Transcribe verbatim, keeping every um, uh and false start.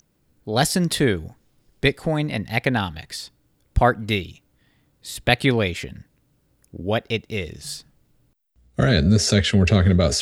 Lesson two, Bitcoin and Economics, Part D, Speculation, What It Is. All right, in this section we're talking about